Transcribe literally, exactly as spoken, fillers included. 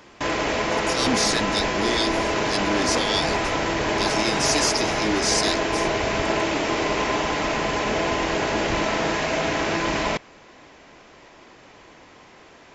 Some said that Leon had resigned, but he insisted he was sacked.